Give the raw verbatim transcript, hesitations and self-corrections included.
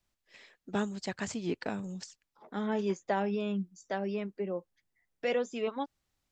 Vamos, ya casi llegamos. Ay, está bien, está bien, pero, pero si vemos